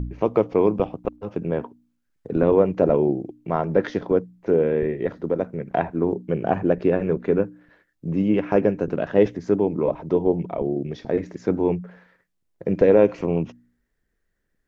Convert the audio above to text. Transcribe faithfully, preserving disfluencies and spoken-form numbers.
يفكر في غربة يحطها في دماغه، اللي هو انت لو ما عندكش اخوات آه، ياخدوا بالك من اهله من اهلك يعني وكده. دي حاجة انت تبقى خايف تسيبهم لوحدهم او مش عايز تسيبهم. انت ايه رأيك في